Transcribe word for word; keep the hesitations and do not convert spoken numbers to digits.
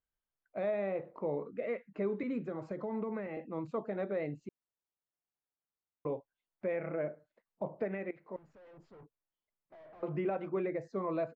Ecco, che, che utilizzano, secondo me, non so che ne pensi, per ottenere il consenso, eh, al di là di quelle che sono le